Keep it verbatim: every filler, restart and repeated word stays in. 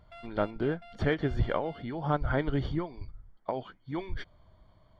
Lande zählte sich auch Johann Heinrich Jung, auch Jung